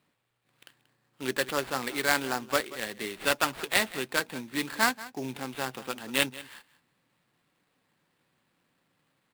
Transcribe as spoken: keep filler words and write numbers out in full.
Người ta cho rằng là Iran làm vậy để gia tăng sức ép với các thành viên khác cùng tham gia thỏa thuận hạt nhân.